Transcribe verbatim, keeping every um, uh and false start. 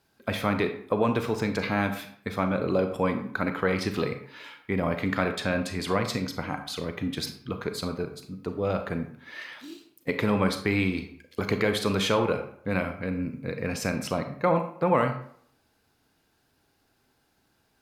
I find it a wonderful thing to have if I'm at a low point kind of creatively. You know, I can kind of turn to his writings perhaps, or I can just look at some of the the work, and it can almost be like a ghost on the shoulder, you know, in in a sense, like, go on, don't worry.